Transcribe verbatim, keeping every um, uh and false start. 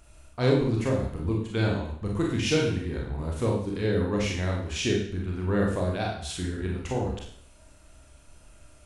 I opened the trap and looked down, but quickly shut it again when I felt the air rushing out of the ship into the rarefied atmosphere in a torrent.